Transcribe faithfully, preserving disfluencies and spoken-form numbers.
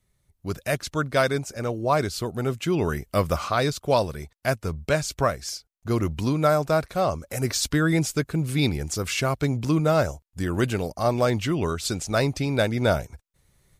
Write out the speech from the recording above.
With expert guidance and a wide assortment of jewelry of the highest quality at the best price, go to Blue Nile dot com and experience the convenience of shopping Blue Nile, the original online jeweler since nineteen ninety-nine.